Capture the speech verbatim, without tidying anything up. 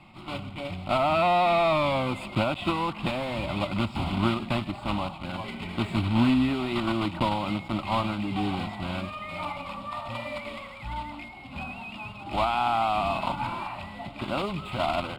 Special K? Oh, Special K. This is really, thank you so much, man. This is really, really cool, and it's an honor to do this, man. Wow. Globetrotter.